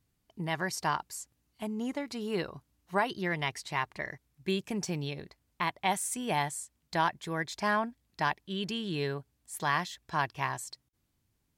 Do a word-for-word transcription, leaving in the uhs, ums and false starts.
never stops, and neither do you. Write your next chapter. Be continued at scs.georgetown.edu slash podcast.